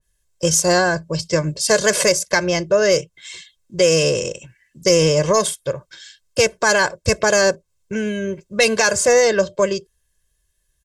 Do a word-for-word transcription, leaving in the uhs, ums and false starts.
esa cuestión, ese refrescamiento de, de, de rostro, que para, que para mm, vengarse de los políticos